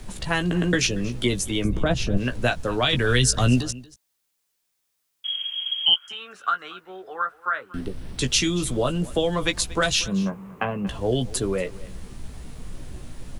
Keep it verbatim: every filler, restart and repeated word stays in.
left-hand version gives the impression that the writer is undis- seems unable or afraid to choose one form of expression and hold to it.